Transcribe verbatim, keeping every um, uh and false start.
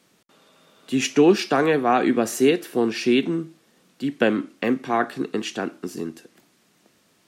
Die Stoßstange war übersät von Schäden, die beim Einparken entstanden sind.